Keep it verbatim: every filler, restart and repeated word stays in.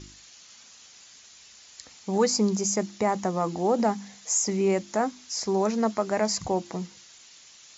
восемьдесят пятого года света сложно по гороскопу